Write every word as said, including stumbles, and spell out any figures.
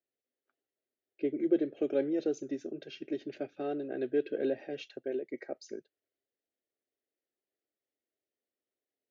Gegenüber dem Programmierer sind diese unterschiedlichen Verfahren in eine virtuelle Hash-Tabelle gekapselt.